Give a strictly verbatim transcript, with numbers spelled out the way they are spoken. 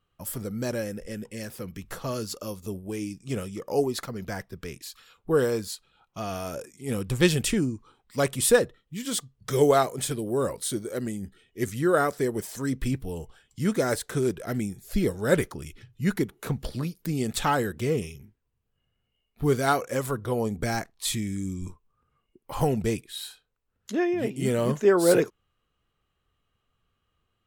for the meta and, and Anthem because of the way, you know, you're always coming back to base. Whereas, uh, you know, Division two, like you said, you just go out into the world. So, I mean, if you're out there with three people, you guys could, I mean, theoretically, you could complete the entire game without ever going back to home base. Yeah, yeah. You, you know, theoretically. So,